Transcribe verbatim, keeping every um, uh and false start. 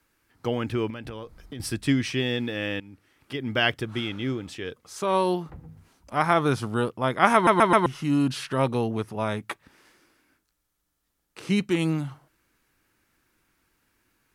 going to a mental institution and getting back to being you and shit? So I have this real, like, I have, I have, I have a huge struggle with, like, keeping